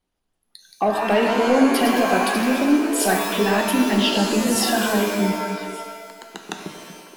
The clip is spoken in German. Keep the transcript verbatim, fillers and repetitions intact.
Auch bei hohen Temperaturen zeigt Platin ein stabiles Verhalten.